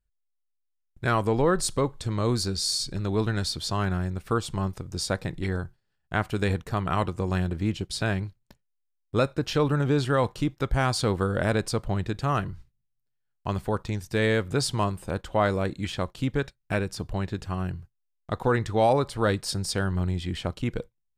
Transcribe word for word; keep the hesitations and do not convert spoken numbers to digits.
Now the Lord spoke to Moses in the wilderness of Sinai in the first month of the second year, after they had come out of the land of Egypt, saying, Let the children of Israel keep the Passover at its appointed time. On the fourteenth day of this month at twilight you shall keep it at its appointed time. According to all its rites and ceremonies you shall keep it.